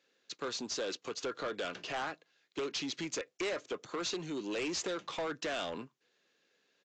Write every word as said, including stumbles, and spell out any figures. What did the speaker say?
This person says, puts their card down. Cat, goat cheese pizza. If the person who lays their card down